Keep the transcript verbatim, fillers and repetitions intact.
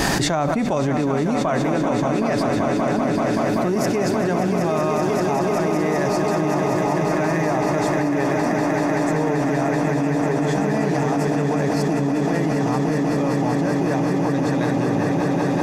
दिशा आपकी पॉजिटिव होगी, particle performing ऐसा। तो इस केस में जब हम आपका ये ऐसे फॉर्म करा है आपका स्प्रिंग ले लें, तो यहाँ की पोजिशन है, यहाँ से जब वो एक्स की दूरी पे यहाँ पे पहुँचा तो यहाँ पे पोटेंशियल एनर्जी